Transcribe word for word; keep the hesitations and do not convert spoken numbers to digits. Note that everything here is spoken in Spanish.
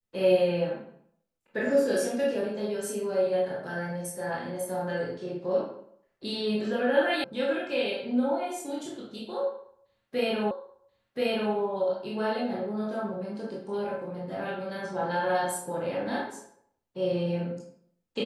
Eh, pero justo siento que ahorita yo sigo ahí atrapada en esta en esta onda del K-pop y, pues, la verdad ahí yo creo que no es mucho tu tipo, pero pero igual en algún otro momento te puedo recomendar algunas baladas coreanas, em, que